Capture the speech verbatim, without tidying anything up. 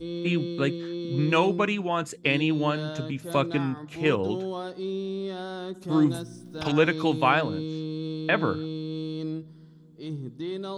like, nobody wants anyone to be إياك fucking نعبد killed وإياك through political violence, ever. نستعين اهدنا